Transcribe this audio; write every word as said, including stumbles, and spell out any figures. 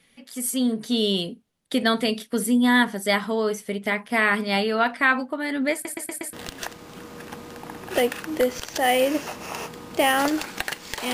que sim, que, que não tem que cozinhar, fazer arroz, fritar carne, aí eu acabo comendo besteira. Like this side down.